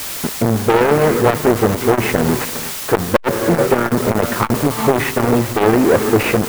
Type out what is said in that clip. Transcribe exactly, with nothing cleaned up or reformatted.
and their representation could best be done in a computationally very efficient